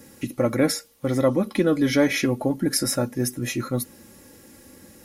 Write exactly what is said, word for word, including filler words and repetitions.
прогресс в разработке надлежащего комплекса соответствующих инструментов.